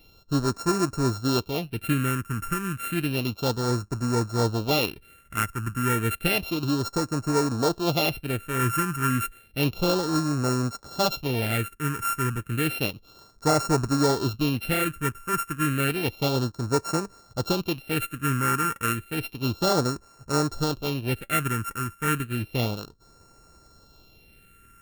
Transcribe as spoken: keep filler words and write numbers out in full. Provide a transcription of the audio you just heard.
He retreated to his vehicle. The two men continued shooting at each other as Badillo drove away. After Badillo was captured, he was taken to a local hospital for his injuries and currently remains hospitalized in stable condition. Joshua Badillo is being charged with first-degree murder, a felony conviction, attempted first-degree murder, a first-degree felony, and tampering with evidence, a third-degree felony.